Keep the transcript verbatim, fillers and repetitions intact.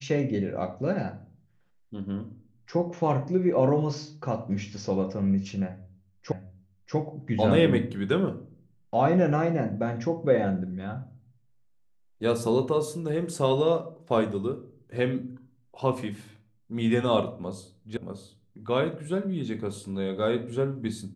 şey gelir akla ya. Hı hı. Çok farklı bir aroması katmıştı salatanın içine. Çok çok Ana güzeldi. yemek gibi değil mi? Aynen aynen. Ben çok beğendim ya. Ya salata aslında hem sağlığa faydalı hem hafif, mideni ağrıtmaz. Gayet güzel bir yiyecek aslında ya. Gayet güzel bir besin.